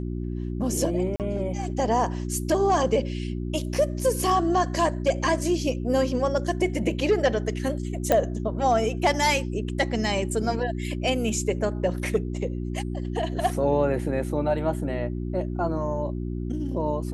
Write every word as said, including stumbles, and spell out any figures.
もうそれ考えたら、ストアでいくつサンマ買ってアジの干物買ってってできるんだろうって考えちゃうと、もう行かない行きたくない、その分円にして取っておくってそうですね、そうなりますね。えあのうんこう